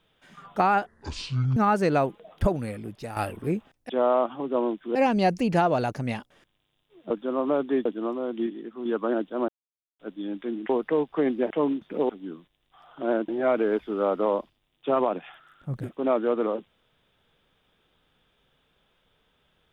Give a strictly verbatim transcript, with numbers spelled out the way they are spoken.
ကားငါးဆယ်လောက်ထုတ်နေတယ်လို့ကြားတယ်လေကြာဟုတ်ကဲ့အဲ့ဒါများသိထားပါလားခင်ဗျကျွန်တော်လည်းဒီကျွန်တော်လည်းဒီအခုရပိုင်းအကျမ်းအပြင်တင်ဖို့တော့ခွင့်ပြထုံးတော့ယူအဲရတယ်ဆိုတော့ကြားပါတယ်ဟုတ်ကဲ့ခုနပြောသလို